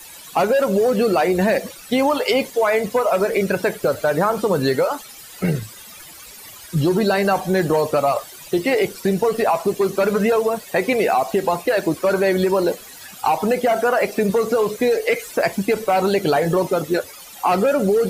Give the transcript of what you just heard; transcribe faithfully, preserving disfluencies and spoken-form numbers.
अगर वो जो लाइन है केवल एक पॉइंट पर अगर इंटरसेक्ट करता है, ध्यान समझिएगा, जो भी लाइन आपने ड्रॉ करा, ठीक है, एक सिंपल सी आपको कोई कर्व दिया हुआ है कि नहीं, आपके पास क्या है, कोई कर्व अवेलेबल है, आपने क्या करा, एक सिंपल से उसके एक्स एक्सिस के पैरेलल एक लाइन ड्रॉ कर दिया। अगर वो